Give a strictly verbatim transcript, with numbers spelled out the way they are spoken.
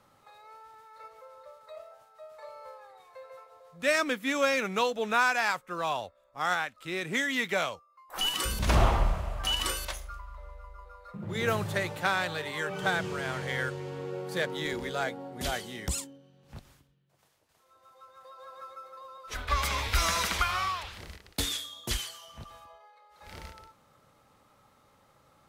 Damn if you ain't a noble knight after all. All right, kid, here you go. We don't take kindly to your type around here. Except you. We like, we like you.